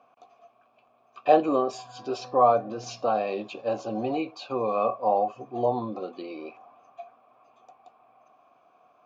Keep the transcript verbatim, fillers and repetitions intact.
Analysts describe this stage as a mini-tour of Lombardy.